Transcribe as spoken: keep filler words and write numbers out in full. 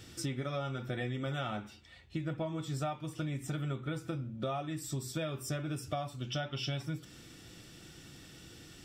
igrala na terenima na Adi. Hitna pomoć i zaposleni Crvenog krsta dali su sve od sebe da spasu dečaka šesnaest